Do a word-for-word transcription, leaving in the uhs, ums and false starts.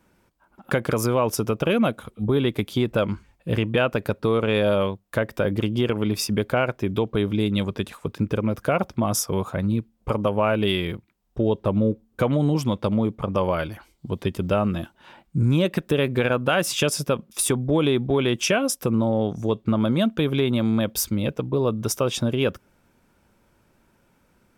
Как развивался этот рынок, были какие-то ребята, которые как-то агрегировали в себе карты до появления вот этих вот интернет-карт массовых, они продавали по тому, кому нужно, тому и продавали вот эти данные. Некоторые города, сейчас это все более и более часто, но вот на момент появления Maps.me это было достаточно редко.